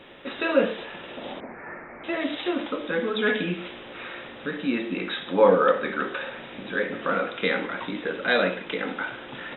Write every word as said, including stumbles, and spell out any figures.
Phyllis. Hey, Phyllis. Oh, there goes Ricky. Ricky is the explorer of the group. He's right in front of the camera. He says, I like the camera.